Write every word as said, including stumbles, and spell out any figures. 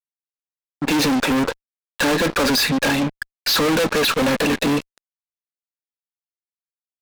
These include target processing time, solder-based volatility,